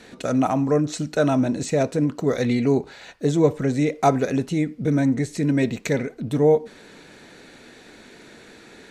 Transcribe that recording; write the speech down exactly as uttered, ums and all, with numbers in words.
ጥዕና ኣምሮን ስልጠና መንእስያትን ክውዕል ኢሉ እዚ ወፍሪ እዚ ኣብ ልዕልቲ ብመንግስቲ ንሜዲኬር ድሮ